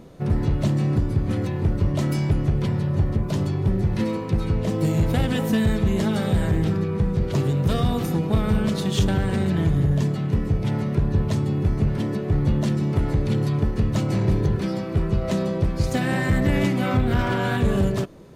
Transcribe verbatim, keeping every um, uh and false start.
Leave everything behind, even though for once you're shining. Standing on higher.